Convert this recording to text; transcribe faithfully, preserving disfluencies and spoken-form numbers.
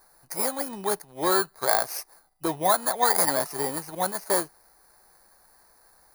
dealing with WordPress, the one that we're interested in is the one that says